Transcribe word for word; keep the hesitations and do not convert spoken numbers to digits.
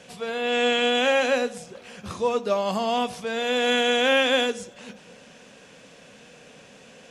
حافظ خدا حافظ